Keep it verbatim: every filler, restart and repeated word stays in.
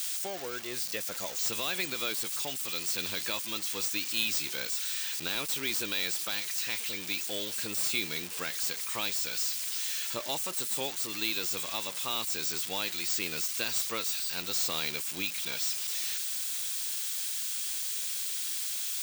forward is difficult. Surviving the vote of confidence in her government was the easy bit. Now Theresa May is back tackling the all-consuming Brexit crisis. Her offer to talk to the leaders of other parties is widely seen as desperate and a sign of weakness.